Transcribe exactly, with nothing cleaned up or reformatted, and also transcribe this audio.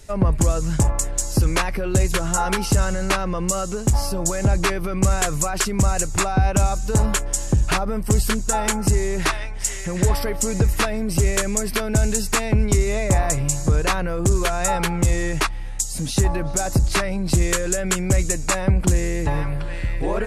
My brother, some accolades behind me shining like my mother. So when I give her my advice, she might apply it after. I've been through some things, yeah, and walk straight through the flames, yeah. Most don't understand, yeah, but I know who I am, yeah. Some shit about to change, yeah. Let me make that damn clear. What